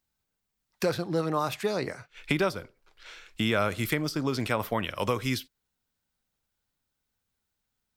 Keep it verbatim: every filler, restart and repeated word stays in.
doesn't live in Australia. He doesn't. He uh, he famously lives in California, although he's